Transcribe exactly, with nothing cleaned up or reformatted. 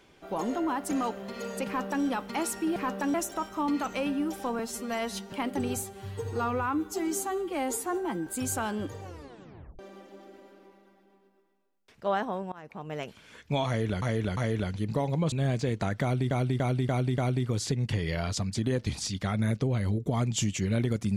廣東話節目，即刻登入 s b s dot com dot a u forward slash Cantonese， 瀏覽最新嘅新聞資訊。各位好，我係鄺美玲，我係梁係梁係梁劍剛。咁啊咧，即係大家呢家呢家呢家呢家呢個星期啊，甚至呢一段時間咧，都係好關注住咧呢個電